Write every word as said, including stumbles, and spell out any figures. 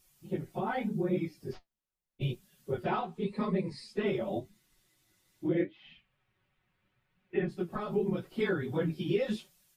can find ways to see without becoming stale, which is the problem with Kerry. When he is